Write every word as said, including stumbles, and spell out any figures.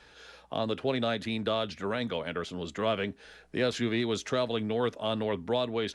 On the twenty nineteen Dodge Durango Anderson was driving, the S U V was traveling north on North Broadway